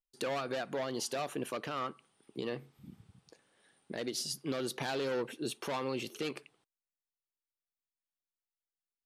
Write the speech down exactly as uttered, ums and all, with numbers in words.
die about buying your stuff, and if I can't, you know, maybe it's not as paleo or as primal as you think.